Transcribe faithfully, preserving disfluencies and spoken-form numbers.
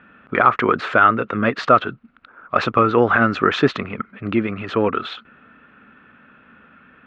We afterwards found that the mate stuttered. I suppose all hands were assisting him in giving his orders.